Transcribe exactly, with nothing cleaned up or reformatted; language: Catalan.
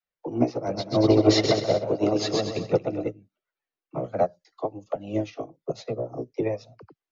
Un mes abans no hauria necessitat acudir al seu antic dependent, malgrat com ofenia això la seva altivesa.